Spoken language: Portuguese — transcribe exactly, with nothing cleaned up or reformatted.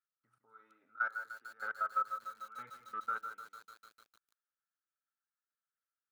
que foi na época que ele era casado, não lembro da gente.